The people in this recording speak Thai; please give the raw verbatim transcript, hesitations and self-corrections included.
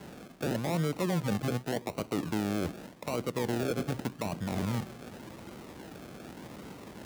ก่อนหน้านี้ก็ยังเห็นทรงตัวปกติดีใครจะไปรู้ว่าเป็นฟุตบาทนั้น